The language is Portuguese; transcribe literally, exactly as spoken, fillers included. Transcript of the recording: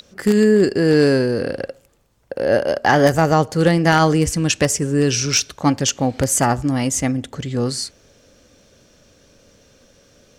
que uh, a dada altura ainda há ali assim uma espécie de ajuste de contas com o passado, não é? Isso é muito curioso.